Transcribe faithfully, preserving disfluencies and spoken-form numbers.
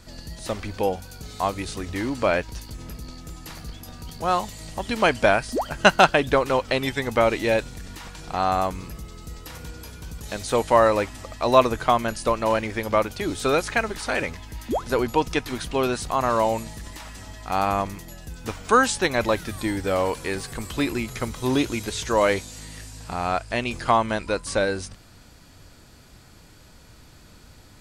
Some people obviously do, but, well, I'll do my best. I don't know anything about it yet. Um, and so far, like, a lot of the comments don't know anything about it too. So that's kind of exciting, is that we both get to explore this on our own. Um, the first thing I'd like to do, though, is completely, completely destroy uh, any comment that says